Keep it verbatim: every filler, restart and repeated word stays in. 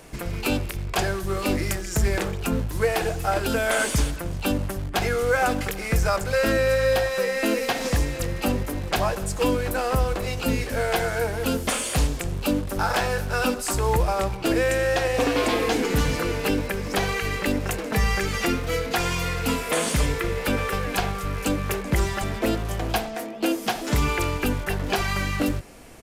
Terrorism, red alert. Iraq is ablaze. What's going on in the earth? I am so amazed.